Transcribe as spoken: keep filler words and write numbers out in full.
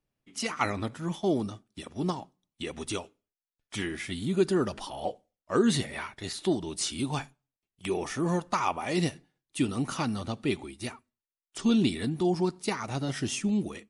架上他之后呢，也不闹也不叫，只是一个劲儿的跑，而且呀，这速度奇快，有时候大白天就能看到他被鬼架。村里人都说架他的是凶鬼，